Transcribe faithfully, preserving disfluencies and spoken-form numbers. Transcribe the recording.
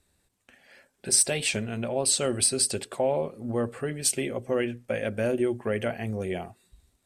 The station and all services that call were previously operated by Abellio Greater Anglia.